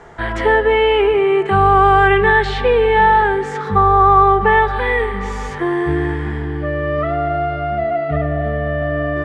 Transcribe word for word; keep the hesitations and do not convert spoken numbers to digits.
بیدار نشی از خواب قصه